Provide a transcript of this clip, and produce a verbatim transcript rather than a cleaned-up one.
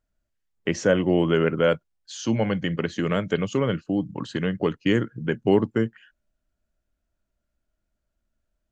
Es algo de verdad sumamente impresionante, no solo en el fútbol, sino en cualquier deporte